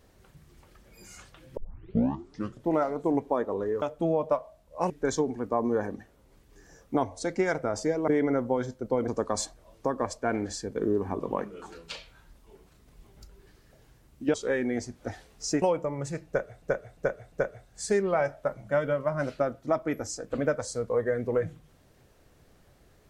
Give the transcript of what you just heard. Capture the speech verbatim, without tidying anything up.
Tulee on jo tullut paikalle jo. Ja tuota sitten sumplitaan myöhemmin. No, se kiertää siellä. Viimeinen voi sitten toimia takas, takas tänne sieltä ylhäältä vaikka. Jos ei, niin sitten aloitamme sitten te, te, te, sillä, että käydään vähän tätä läpi tässä, että mitä tässä nyt oikein tuli